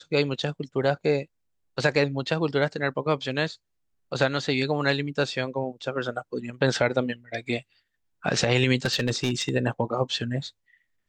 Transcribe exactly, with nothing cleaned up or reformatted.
que hay muchas culturas que, o sea, que en muchas culturas tener pocas opciones, o sea, no se vive como una limitación como muchas personas podrían pensar también, ¿verdad? Que a veces hay limitaciones si, si tenés pocas opciones.